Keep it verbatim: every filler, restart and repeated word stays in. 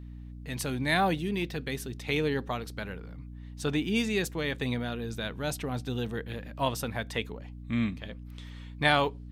And so now you need to basically tailor your products better to them. So the easiest way of thinking about it is that restaurants deliver, uh, all of a sudden had takeaway. Mm. Okay. Now,